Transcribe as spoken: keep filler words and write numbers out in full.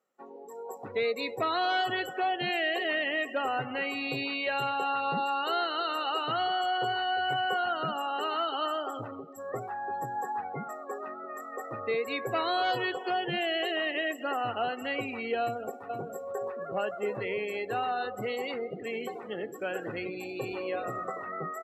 तेरी पार करेगा नैया, तेरी पार करेगा नैया, भजने राधे कृष्ण कन्हैया।